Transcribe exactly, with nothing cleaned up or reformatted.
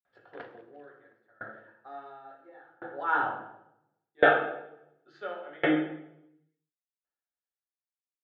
to political war against her. Uh, yeah. Wow. Yeah. So, I mean,